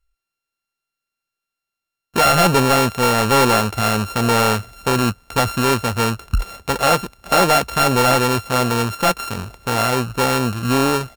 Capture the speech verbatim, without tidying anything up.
Yeah, I have been running for a very long time, somewhere thirty plus years I think, but all, all that time without any formal instruction. So I joined you